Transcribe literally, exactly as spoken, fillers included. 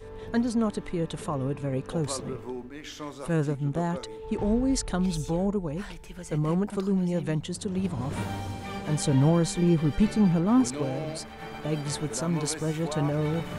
and does not appear to follow it very closely. Further than that, he always comes broad awake the moment Volumnia ventures to leave off, and sonorously repeating her last words, begs with some displeasure to know